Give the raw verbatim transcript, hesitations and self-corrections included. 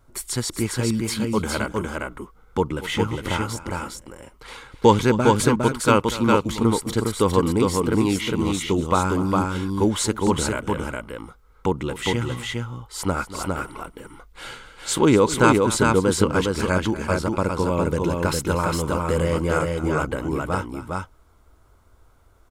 Tce spěchající od hradu, od hradu. Podle všeho prázdné. Pohřebák jsem potkal přímo uprostřed toho nejstrmějšího stoupání, kousek pod hradem. Podle všeho s nákladem. Svoji oktávku jsem dovezl až k hradu a zaparkoval vedle Kastelánova teréňáku Lada Niva.